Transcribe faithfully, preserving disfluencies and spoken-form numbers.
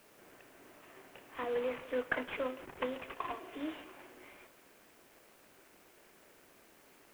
I will just do control A to copy.